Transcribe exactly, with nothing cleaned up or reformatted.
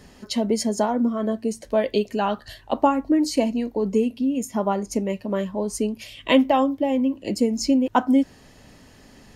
छब्बीस हजार माहाना किस्त पर एक लाख अपार्टमेंट शहरियों को देगी। इस हवाले से महकमा housing and town planning agency ने अपने